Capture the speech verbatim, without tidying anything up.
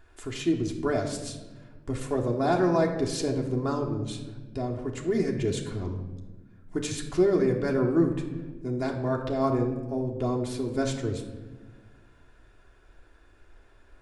for Sheba's breasts, but for the ladder-like descent of the mountains down which we had just come, which is clearly a better route than that marked out in old Dom Silvestra's